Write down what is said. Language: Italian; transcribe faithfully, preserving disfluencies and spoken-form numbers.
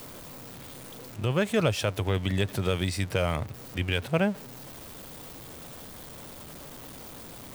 Dov'è che ho lasciato quel biglietto da visita di Briatore?